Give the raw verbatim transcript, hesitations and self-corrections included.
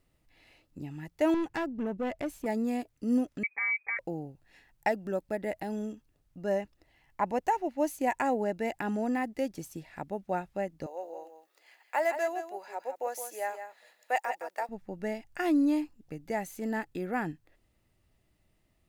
Nyemate ŋu agblɔ be esia nye nu o. Egblɔ kpe ɖe eŋu be abɔtaƒoƒo sia awɔe be amewo nade dzesi habɔbɔa ƒe dɔwɔwɔ. Alebe wobu habɔbɔ sia ƒe abɔtaƒoƒo be anye gbedeasi na Iran.